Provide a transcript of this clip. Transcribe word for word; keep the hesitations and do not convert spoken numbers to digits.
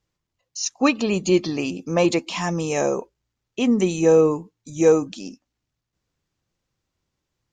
Squiggly Diddly made a cameo in the Yo Yogi!